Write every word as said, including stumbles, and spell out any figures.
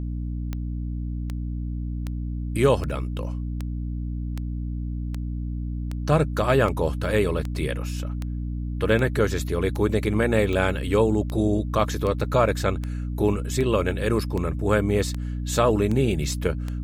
Johdanto. Tarkka ajankohta ei ole tiedossa. Todennäköisesti oli kuitenkin meneillään joulukuu kaksituhattakahdeksan, kun silloinen eduskunnan puhemies Sauli Niinistö